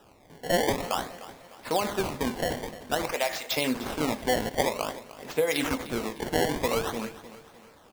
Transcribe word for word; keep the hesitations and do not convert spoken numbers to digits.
Fine. So once this has been pulled, now you could actually change the student's role. It's very easy to pull the person